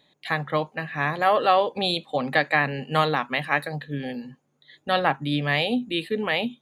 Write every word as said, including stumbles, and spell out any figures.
ทานครบนะคะ แล้ว แล้วมีผลกับการนอนหลับไหมคะกลางคืน? นอนหลับดีไหม? ดีขึ้นไหม?